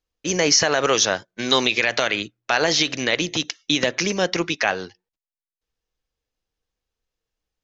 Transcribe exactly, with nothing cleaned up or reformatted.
Ina i salabrosa, no migratori, pelàgic-nerític i de clima tropical.